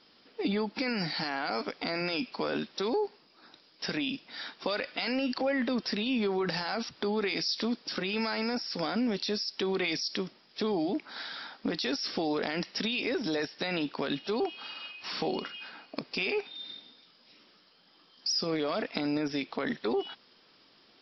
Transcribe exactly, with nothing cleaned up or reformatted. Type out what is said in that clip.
you can have n equal to three. For n equal to three, you would have two raised to three minus one, which is two raised to two, which is four, and three is less than equal to four. Okay, so your n is equal to